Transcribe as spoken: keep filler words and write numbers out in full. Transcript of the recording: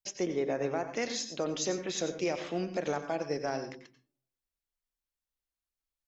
castellera de vàters d'on sempre sortia fum per la part de dalt.